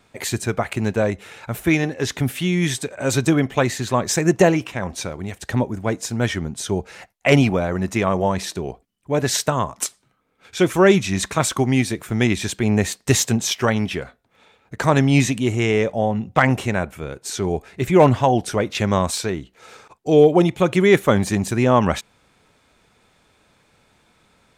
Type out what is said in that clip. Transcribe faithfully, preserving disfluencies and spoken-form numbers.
Exeter back in the day, and feeling as confused as I do in places like, say, the deli counter when you have to come up with weights and measurements, or anywhere in a D I Y store. Where to start? So for ages, classical music for me has just been this distant stranger. The kind of music you hear on banking adverts, or if you're on hold to H M R C, or when you plug your earphones into the armrest.